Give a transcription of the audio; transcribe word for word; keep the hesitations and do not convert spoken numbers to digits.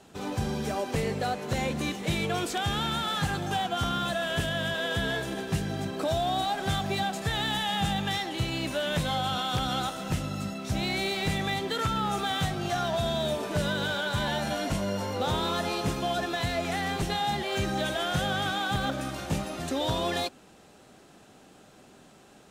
Jag vet att veitip in on saanut bevaren. Kornok ja stömen liivöla. Silmin drömmen jag åker. Varit för mig en geliefdela.